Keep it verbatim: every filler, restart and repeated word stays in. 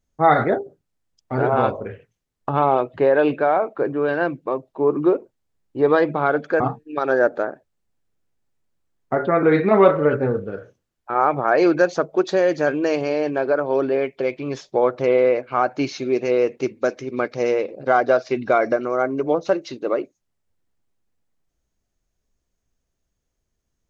हाँ क्या? अरे हाँ। बाप रे। हाँ, केरल का क- जो है ना ब- कुर्ग, ये भाई भारत का हाँ। दिल माना जाता है। अच्छा, मतलब इतना बर्फ रहता है उधर? हाँ भाई, उधर सब कुछ है, झरने हैं, नगर हॉल है, ट्रेकिंग स्पॉट है, हाथी शिविर है, तिब्बती मठ है, राजा सीट गार्डन और अन्य बहुत सारी चीजें भाई।